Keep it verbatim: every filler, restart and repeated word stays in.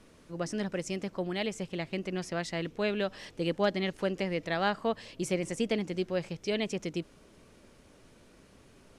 La preocupación de los presidentes comunales es que la gente no se vaya del pueblo, de que pueda tener fuentes de trabajo, y se necesitan este tipo de gestiones y este tipo